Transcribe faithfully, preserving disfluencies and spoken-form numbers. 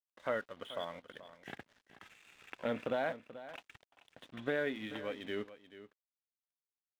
part of the song, really. And for that, it's very easy what you do.